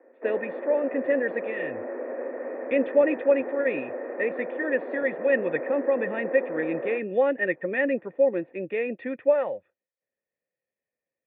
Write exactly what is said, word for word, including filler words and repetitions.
They'll be strong contenders again. In twenty twenty-three, they secured a series win with a come-from-behind victory in Game one and a commanding performance in Game two twelve.